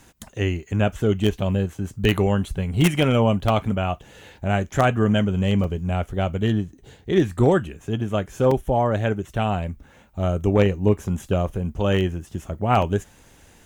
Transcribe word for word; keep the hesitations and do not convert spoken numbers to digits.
a an episode just on this this big orange thing. He's gonna know what I'm talking about, and I tried to remember the name of it and now I forgot. But it is it is gorgeous. It is like so far ahead of its time, uh, the way it looks and stuff and plays. It's just like, wow, this